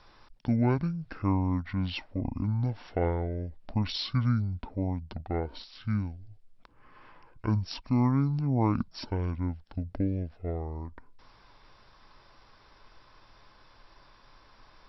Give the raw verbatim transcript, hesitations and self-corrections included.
The wedding carriages were in the file proceeding toward the Bastille, and skirting the right side of the boulevard.